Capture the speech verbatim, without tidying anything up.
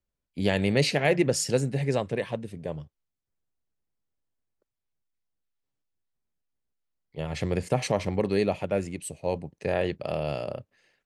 يعني ماشي عادي، بس لازم تحجز عن طريق حد في الجامعه، يعني عشان ما تفتحش، وعشان برضو ايه لو حد عايز يجيب صحاب وبتاع يبقى